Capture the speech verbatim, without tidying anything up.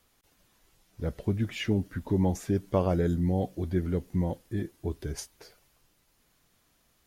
La production put commencer parallèlement au développement et aux tests.